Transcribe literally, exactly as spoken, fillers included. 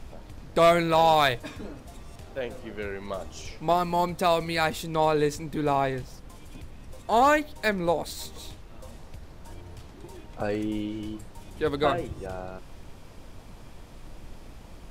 Don't lie. Thank you very much. My mom told me I should not listen to liars. I am lost. I... You have a gun? I, uh...